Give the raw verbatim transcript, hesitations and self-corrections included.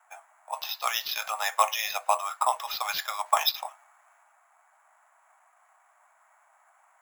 od stolicy do najbardziej zapadłych kątów sowieckiego państwa.